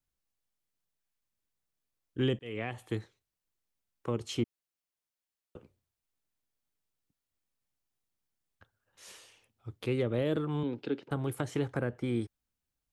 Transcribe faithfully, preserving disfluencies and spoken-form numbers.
Le pegaste, por chi. Ok, a ver, mm, creo que están muy fáciles para ti.